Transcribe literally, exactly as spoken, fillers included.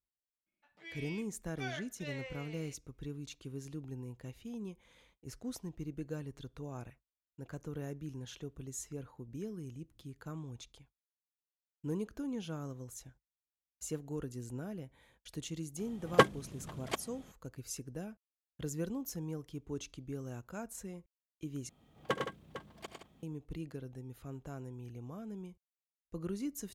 Коренные старые жители, направляясь по привычке в излюбленные кофейни, искусно перебегали тротуары, на которые обильно шлепались сверху белые липкие комочки. Но никто не жаловался. Все в городе знали, что через день-два после скворцов, как и всегда, развернутся мелкие почки белой акации, и весь ими пригородами, фонтанами и лиманами погрузится в